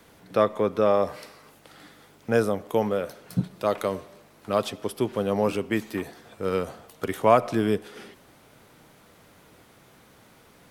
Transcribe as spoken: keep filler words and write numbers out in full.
Tako da ne znam kome takav način postupanja može biti prihvatljivi.